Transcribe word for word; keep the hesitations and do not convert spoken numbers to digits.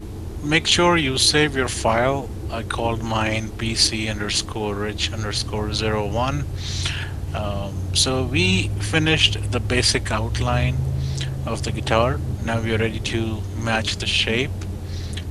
Make sure you save your file. I called mine bc underscore rich underscore zero one. Um, so we finished the basic outline of the guitar. Now we are ready to match the shape.